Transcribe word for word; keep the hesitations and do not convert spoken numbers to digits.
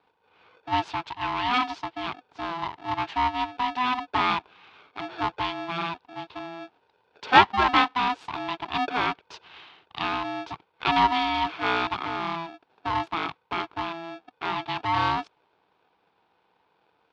I search around some hints on what we're trying by down, but I'm hoping that we can talk more about this and make an impact. And I know we had, uh, what was that, back when uh, Gabrielle